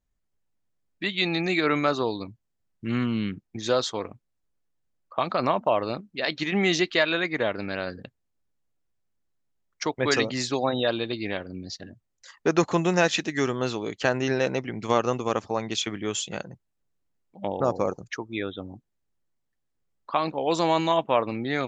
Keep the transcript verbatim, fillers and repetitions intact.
Bir günlüğüne görünmez oldun. Hmm, güzel soru. Kanka ne yapardın? Ya girilmeyecek yerlere girerdim herhalde. Çok böyle Mesela. gizli olan yerlere girerdim mesela. Ve dokunduğun her şey de görünmez oluyor. Kendinle ne bileyim duvardan duvara falan geçebiliyorsun yani. Ne Oo, yapardın? çok iyi o zaman. Kanka o zaman ne yapardım biliyor